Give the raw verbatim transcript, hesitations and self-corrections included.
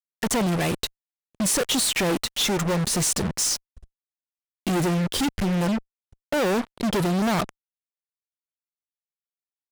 At any rate, in such a strait she would want assistance, either in keeping them or in giving them up.